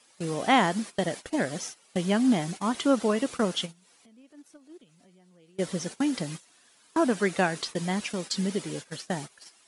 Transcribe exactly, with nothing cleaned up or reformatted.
We will add that at Paris a young man ought to avoid approaching and even saluting a young lady of his acquaintance, out of regard to the natural timidity of her sex,